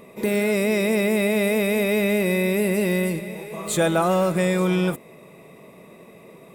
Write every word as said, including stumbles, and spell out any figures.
चला है उल्फ